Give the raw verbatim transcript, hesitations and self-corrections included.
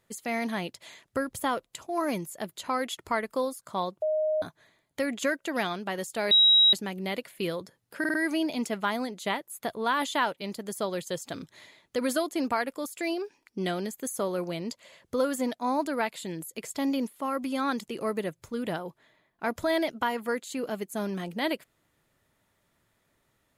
Fahrenheit burps out torrents of charged particles called plasma. They're jerked around by the star's magnetic field, curving into violent jets that lash out into the solar system. The resulting particle stream, known as the solar wind, blows in all directions, extending far beyond the orbit of Pluto. Our planet, by virtue of its own magnetic